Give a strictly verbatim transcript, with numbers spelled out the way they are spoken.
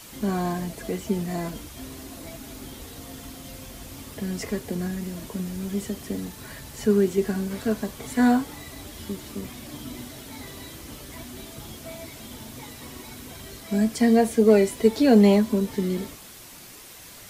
ああ、懐かしいな。楽しかったな。でもこのムービー撮影もすごい時間がかかってさ。そうそう。まーちゃんがすごい素敵よね、本当に。